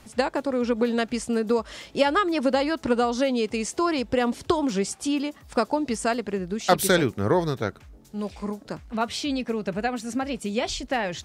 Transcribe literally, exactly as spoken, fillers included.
да, которые уже были написаны до. И она мне выдает продолжение этой истории прям в том же стиле, в каком писали предыдущие Абсолютно, писатели. Ровно так. Ну, круто. Вообще не круто, потому что, смотрите, я считаю, что